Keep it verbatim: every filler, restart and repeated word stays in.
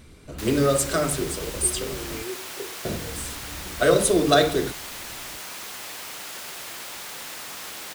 Minerals Councils of Australia. I also would like to